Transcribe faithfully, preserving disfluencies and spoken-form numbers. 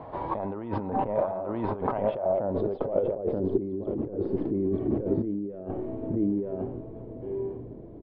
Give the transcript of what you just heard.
And the reason the can, uh, the reason the crankshaft turns the crankshaft turns speed is because the speed is because the uh, the uh,